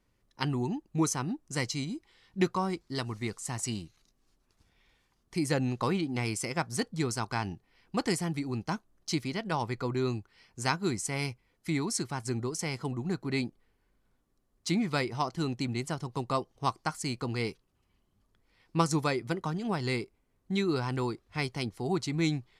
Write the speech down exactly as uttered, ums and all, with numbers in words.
Ăn uống, mua sắm, giải trí được coi là một việc xa xỉ. Thị dân có ý định này sẽ gặp rất nhiều rào cản, mất thời gian vì ùn tắc, chi phí đắt đỏ về cầu đường, giá gửi xe, phiếu xử phạt dừng đỗ xe không đúng nơi quy định. Chính vì vậy, họ thường tìm đến giao thông công cộng hoặc taxi công nghệ. Mặc dù vậy, vẫn có những ngoại lệ, như ở Hà Nội hay thành phố Hồ Chí Minh,